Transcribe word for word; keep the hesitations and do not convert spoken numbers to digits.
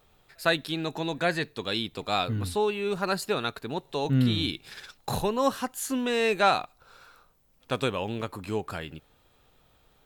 最近のこのガジェットがいいとか、うんまあ、そういう話ではなくてもっと大きい、うん、この発明が例えば音楽業界に